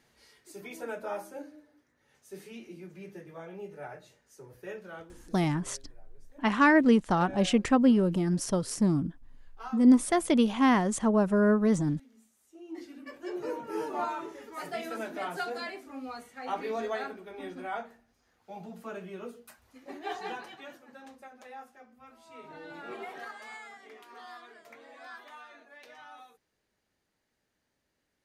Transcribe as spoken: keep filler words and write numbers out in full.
Last, I hardly thought I should trouble you again so soon. The necessity has, however, arisen.